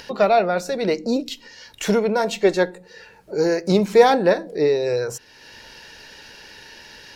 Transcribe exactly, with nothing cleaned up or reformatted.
Bu karar verse bile ilk tribünden çıkacak e, infialle e,